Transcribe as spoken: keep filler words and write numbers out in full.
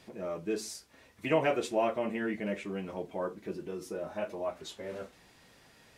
Uh, this, if you don't have this lock on here, you can actually ruin the whole part because it does uh, have to lock the spanner.